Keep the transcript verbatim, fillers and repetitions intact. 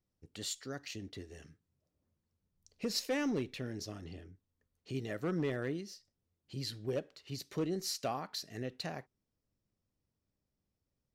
destruction to them. His family turns on him. He never marries. He's whipped. He's put in stocks and attacked.